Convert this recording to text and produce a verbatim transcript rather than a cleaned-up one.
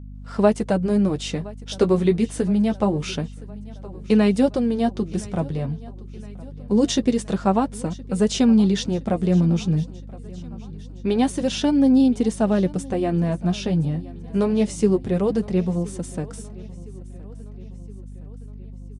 Хватит одной ночи, чтобы влюбиться в меня по уши. И найдет он меня тут без проблем. Лучше перестраховаться, зачем мне лишние проблемы нужны. Меня совершенно не интересовали постоянные отношения, но мне в силу природы требовался секс.